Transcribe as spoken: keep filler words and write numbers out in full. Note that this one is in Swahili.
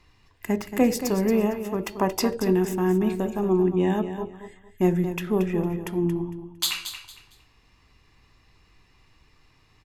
Katika historia, Fort Patekwe inafahamika kama mojawapo ya vituo vya watumwa.